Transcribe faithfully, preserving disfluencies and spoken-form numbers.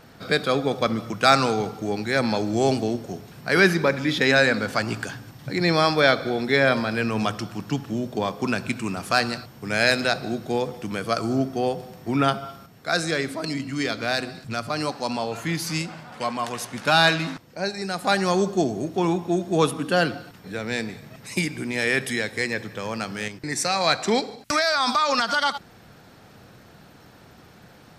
Peta huko kwa mikutano kuongea mauongo huko haiwezi badilisha yale yamefanyika. Lakini mambo ya kuongea maneno matuputupu huko, hakuna kitu unafanya. Unaenda huko tumefa huko una kazi haifanywi juu ya gari, inafanywa kwa maofisi, kwa mahospitali. Kazi inafanywa huko huko huko huko hospitali. Jameni, hii dunia yetu ya Kenya tutaona mengi. Ni sawa tu wewe ambao unataka